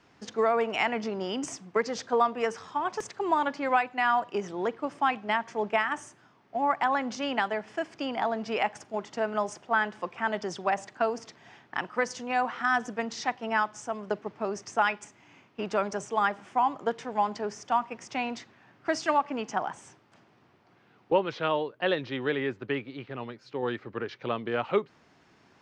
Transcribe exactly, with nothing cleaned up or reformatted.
Growing energy needs. British Columbia's hottest commodity right now is liquefied natural gas, or L N G. Now, there are fifteen L N G export terminals planned for Canada's west coast, and Christian Yeo has been checking out some of the proposed sites. He joins us live from the Toronto Stock Exchange. Christian, what can you tell us? Well, Michelle, L N G really is the big economic story for British Columbia. Hope